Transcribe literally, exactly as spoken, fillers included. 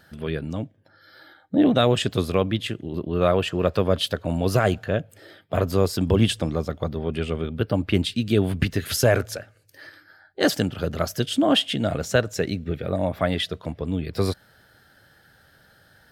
wojenną. No i udało się to zrobić, udało się uratować taką mozaikę bardzo symboliczną dla zakładów odzieżowych Bytom, pięć igieł wbitych w serce. Jest w tym trochę drastyczności, no ale serce, igły, wiadomo, fajnie się to komponuje. To